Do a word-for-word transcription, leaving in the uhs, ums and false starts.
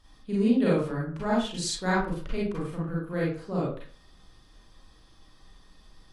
He leaned over and brushed a scrap of paper from her gray cloak.